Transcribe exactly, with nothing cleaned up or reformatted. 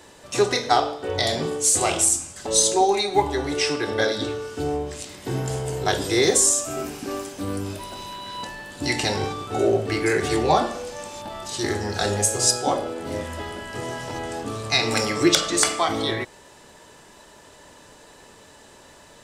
Tilt it up and slice. Slowly work your way through the belly. Like this. You can go bigger if you want. Here I missed the spot. And when you reach this part here,